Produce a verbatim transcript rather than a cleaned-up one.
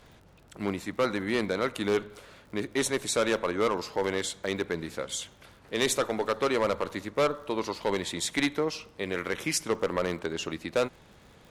municipal de vivienda en alquiler es necesaria para ayudar a los jóvenes a independizarse. En esta convocatoria van a participar todos los jóvenes inscritos en el registro permanente de solicitantes